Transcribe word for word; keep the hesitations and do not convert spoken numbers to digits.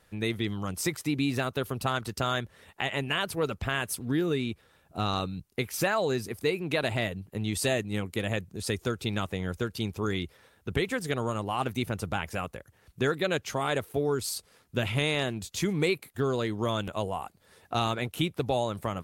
And they've even run six D Bs out there from time to time. And, and that's where the Pats really um, excel, is if they can get ahead, and you said, you know, get ahead, say thirteen nothing or thirteen three, the Patriots are going to run a lot of defensive backs out there. They're going to try to force the hand to make Gurley run a lot um, and keep the ball in front of